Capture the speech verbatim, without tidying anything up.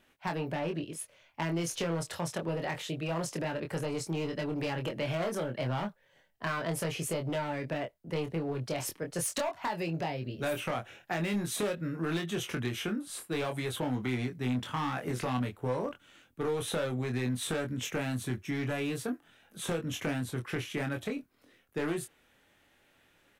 having babies. And this journalist tossed up whether to actually be honest about it because they just knew that they wouldn't be able to get their hands on it ever. Um, and so she said no, but these people were desperate to stop having babies. That's right. And in certain religious traditions, the obvious one would be the, the entire Islamic world, but also within certain strands of Judaism, certain strands of Christianity, there is